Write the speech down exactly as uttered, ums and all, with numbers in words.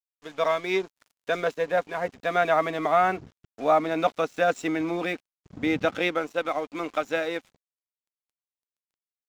بالبراميل. تم استهداف ناحية الثمانية عام نمعان ومن النقطة السادسة من مورك بتقريبا سبع أو ثمان قذائف.